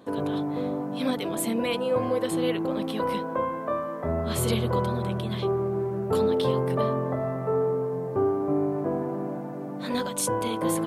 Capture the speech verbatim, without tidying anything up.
方、今でも鮮明に思い出されるこの記憶、忘れることのできないこの記憶。花が散っていく姿、